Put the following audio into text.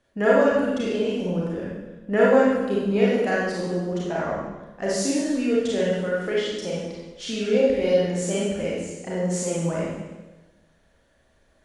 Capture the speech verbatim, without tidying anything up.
No one could do anything with her. No one could get near the guns or the water barrel. As soon as we returned for a fresh attempt, she reappeared in the same place and in the same way.